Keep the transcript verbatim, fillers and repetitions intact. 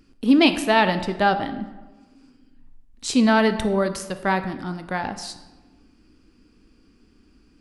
He makes that into dubbin. She nodded towards the fragment on the grass.